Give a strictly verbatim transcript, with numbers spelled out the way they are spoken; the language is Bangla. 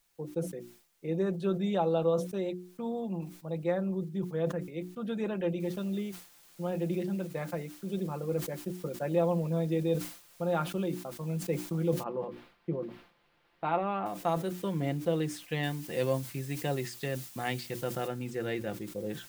করতেছে, এদের যদি আল্লাহর হস্তে একটু উম মানে জ্ঞান বুদ্ধি হয়ে থাকে, একটু যদি এরা ডেডিকেশনলি মানে ডেডিকেশনটা দেখায়, একটু যদি ভালো করে প্র্যাকটিস করে, তাইলে আমার মনে হয় যে এদের মানে আসলেই পারফরমেন্সটা একটু হলেও ভালো হবে। কি বলো? তারা তাদের তো মেন্টাল স্ট্রেংথ এবং ফিজিক্যাল স্ট্রেংথ নাই, সেটা তারা নিজেরাই দাবি করে।